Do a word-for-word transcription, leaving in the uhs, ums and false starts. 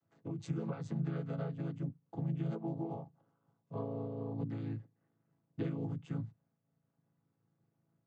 지금 말씀드려야 되나 제가 좀 고민 좀 해보고 어 내일 내일 오후쯤